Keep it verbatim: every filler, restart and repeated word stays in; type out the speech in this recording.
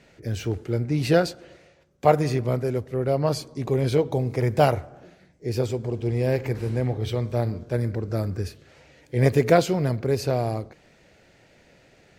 en sus plantillas, participantes de los programas, y con eso concretar esas oportunidades que entendemos que son tan, tan importantes. En este caso, una empresa